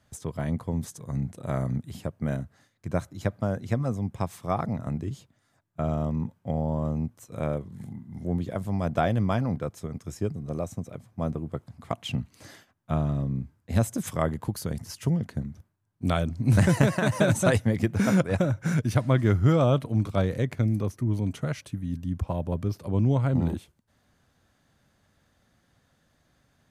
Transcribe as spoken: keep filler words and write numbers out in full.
dass du reinkommst. Und ähm, ich habe mir gedacht, ich habe mal, ich habe mal so ein paar Fragen an dich ähm, und äh, wo mich einfach mal deine Meinung dazu interessiert. Und da lass uns einfach mal darüber quatschen. Ähm, erste Frage, guckst du eigentlich das Dschungelcamp? Nein. Das habe ich mir gedacht, ja. Ich habe mal gehört um drei Ecken, dass du so ein Trash-T V-Liebhaber bist, aber nur heimlich.